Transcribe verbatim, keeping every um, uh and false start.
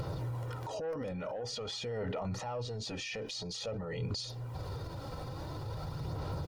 Corpsmen also served on thousands of ships and submarines.